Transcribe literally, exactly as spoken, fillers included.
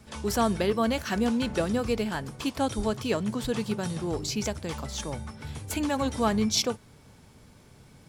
우선 멜번의 감염 및 면역에 대한 피터 도허티 연구소를 기반으로 시작될 것으로 생명을 구하는 치료